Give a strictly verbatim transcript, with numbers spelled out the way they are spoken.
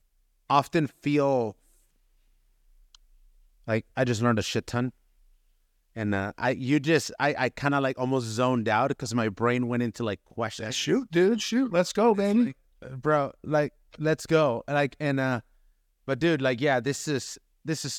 often feel like I just learned a shit ton. And uh, I, you just, I, I kind of like almost zoned out because my brain went into like questions. Shoot, dude, shoot, let's go, baby, like, bro. Like, let's go. Like, and uh, but dude, like, yeah, this is this is